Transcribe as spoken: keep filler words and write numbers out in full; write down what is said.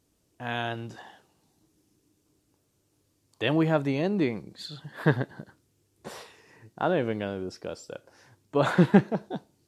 And then we have the endings. I'm not even going to discuss that. But